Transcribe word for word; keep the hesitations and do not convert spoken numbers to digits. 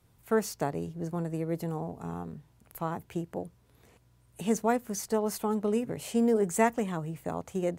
first study. He was one of the original um, five people. His wife was still a strong believer. She knew exactly how he felt. He had